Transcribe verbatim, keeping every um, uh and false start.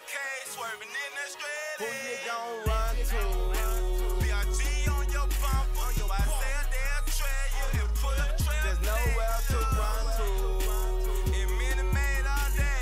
Swerving in the street. Who you gon' run to? B R G on your bumper. Yo, I say a damn trail. You can pull up a trail. There's nowhere to run to.